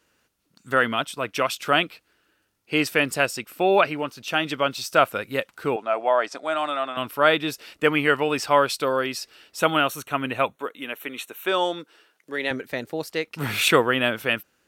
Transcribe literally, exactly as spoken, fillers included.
very much. Like Josh Trank, here's Fantastic Four. He wants to change a bunch of stuff. Like, yep, cool, no worries. It went on and on and on for ages. Then we hear of all these horror stories. Someone else is coming to help, you know, finish the film. Rename it Fan Four Stick. Sure, rename it Fan